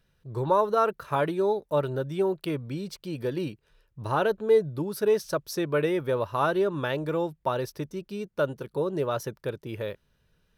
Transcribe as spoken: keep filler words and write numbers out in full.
घुमावदार खाड़ियों और नदियों के बीच की गली भारत में दूसरे सबसे बड़े व्यवहार्य मैंग्रोव पारिस्थितिकी तंत्र को निवासित करती है।